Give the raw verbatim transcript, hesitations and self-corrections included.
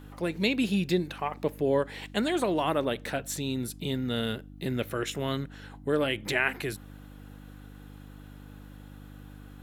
Like maybe he didn't talk before, and there's a lot of like cutscenes in the in the first one where like Jack is